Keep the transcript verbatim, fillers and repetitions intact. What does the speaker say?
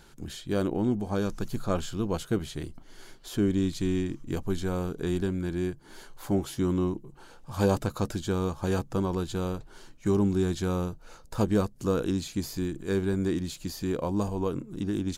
Yani onun bu hayattaki karşılığı başka bir şey. Söyleyeceği, yapacağı eylemleri, fonksiyonu, hayata katacağı, hayattan alacağı, yorumlayacağı, tabiatla ilişkisi, evrenle ilişkisi, Allah olan ile ilişkisi,